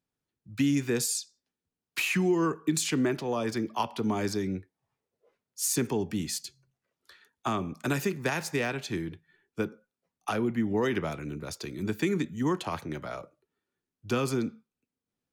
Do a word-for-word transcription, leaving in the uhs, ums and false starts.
be this pure instrumentalizing, optimizing, simple beast. Um, and I think that's the attitude that I would be worried about in investing. And the thing that you're talking about doesn't